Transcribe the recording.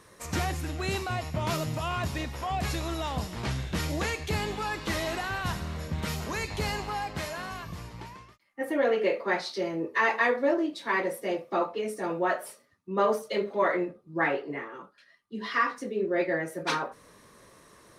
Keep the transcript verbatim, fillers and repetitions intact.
Scared that we might fall apart before too long. We can work it out. We can work it out. That's a really good question. I, I really try to stay focused on what's most important right now. You have to be rigorous about